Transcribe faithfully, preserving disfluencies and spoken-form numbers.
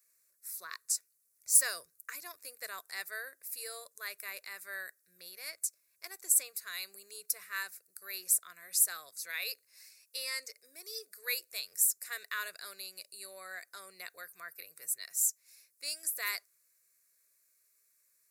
flat. So I don't think that I'll ever feel like I ever made it. And at the same time, we need to have grace on ourselves, right? And many great things come out of owning your own network marketing business. Things that